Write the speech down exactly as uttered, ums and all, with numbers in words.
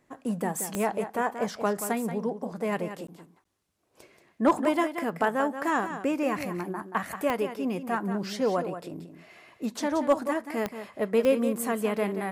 idazlea eta eskualtzain buru ordearekin. Norberak badauka bere ahemana artearekin eta museoarekin. Itxaro Bordak bere mintzaliaren